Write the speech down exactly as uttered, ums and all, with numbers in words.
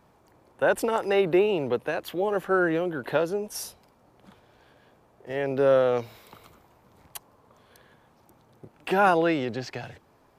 That's not Nadine, but that's one of her younger cousins. And uh, golly, you just gotta